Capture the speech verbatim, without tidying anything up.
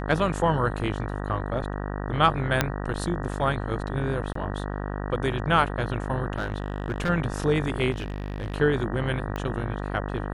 As on former occasions of conquest, the mountain men pursued the flying host into their swamps, but they did not, as in former times, return to slay the aged and carry the women and children into captivity.